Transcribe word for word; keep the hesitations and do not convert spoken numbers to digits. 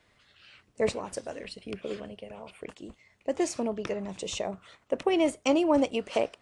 There's lots of others if you really want to get all freaky, but this one will be good enough to show. The point is, anyone that you pick,